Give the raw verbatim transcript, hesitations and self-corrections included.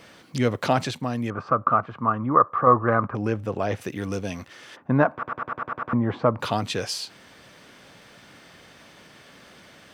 You have a conscious mind, you have a subconscious mind. You are programmed to live the life that you're living. And that in your subconscious